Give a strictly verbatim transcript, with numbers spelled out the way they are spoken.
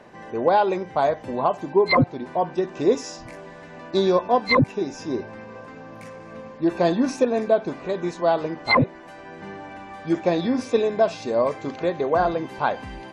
the wire link pipe, we'll have to go back to the object case. In your object case here, you can use cylinder to create this wire link pipe. You can use cylinder shell to create the wire link pipe.